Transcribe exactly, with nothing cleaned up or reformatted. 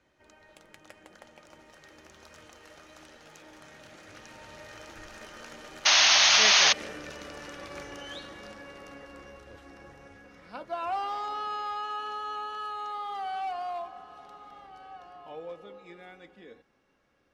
هذا ovozim inaniki.